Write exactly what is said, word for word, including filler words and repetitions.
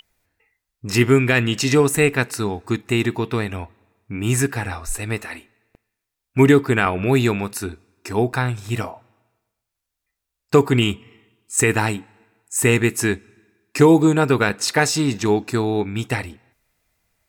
自分が日常生活を送っていることへの自らを責めたり、無力な思いを持つ共感疲労。特に世代、性別、境遇などが近しい状況を見たり、